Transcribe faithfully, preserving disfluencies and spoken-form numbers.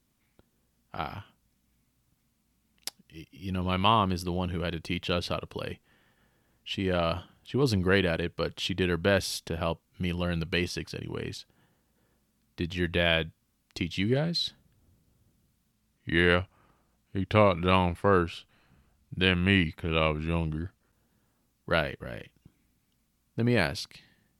Uh, you know, my mom is the one who had to teach us how to play. She uh she wasn't great at it, but she did her best to help me learn the basics anyways. Did your dad teach you guys? Yeah, he taught John first, then me because I was younger. Right, right. Let me ask,